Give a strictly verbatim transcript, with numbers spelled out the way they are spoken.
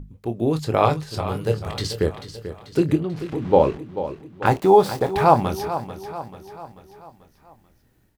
بہٕ گوس راتھ سمندر بٔٹھس پٮ۪ٹھ تہٕ گِنٛدُم فٹ بال۔ اتہِ اوس سٮ۪ٹھاہ مزٕ۔